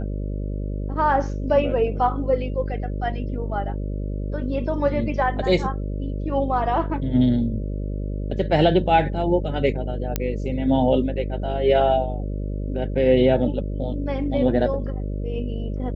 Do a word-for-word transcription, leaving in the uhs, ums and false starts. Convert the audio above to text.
हाँ वही वही बाहुबली को कटप्पा ने क्यों मारा, तो ये तो मुझे भी हम्म, अच्छा जानना इस था कि क्यों मारा। हम्म अच्छा, पहला जो पार्ट था वो कहाँ देखा था, जाके सिनेमा हॉल में देखा था या घर पे, या मतलब फोन फोन मैंने वगैरह तो पे? घर पे ही घर